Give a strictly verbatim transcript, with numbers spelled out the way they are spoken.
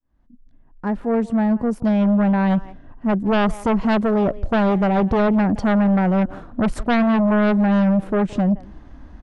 I forged my uncle's name when I had lost so heavily at play that I dared not tell my mother, or squander more of my own fortune.